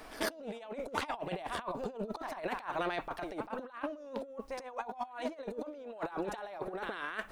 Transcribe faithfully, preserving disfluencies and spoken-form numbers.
ครึ่งเดียวนี่กูแค่ออกไปแดกข้าวกับเพื่อนกูก็ใส่หน้ากากอนามัยปกติปั๊บล้างมือกูเจลแอลกอฮอล์อะไรเหี้ยอะไรกูก็มีหมดอ่ะมึงจะอะไรกับกูนักหนา